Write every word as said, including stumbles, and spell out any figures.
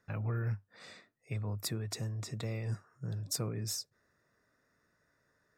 that we're able to attend today. And it's always